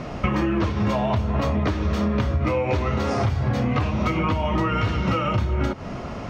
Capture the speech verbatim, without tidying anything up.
No, it's nothing wrong with that.